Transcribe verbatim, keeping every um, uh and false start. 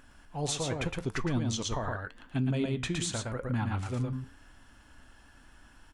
Also I took the twins apart, and made two separate men of them.